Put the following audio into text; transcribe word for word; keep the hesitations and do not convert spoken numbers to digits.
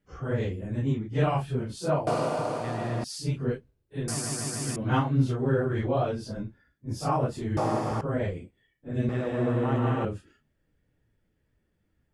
prayed. And then he would get off to himself and in secret in the mountains or wherever he was, and in solitude, pray. And then they were reminded of